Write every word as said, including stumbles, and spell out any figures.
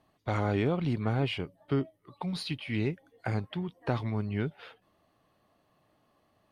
Par ailleurs, l'image peut constituer un tout harmonieux.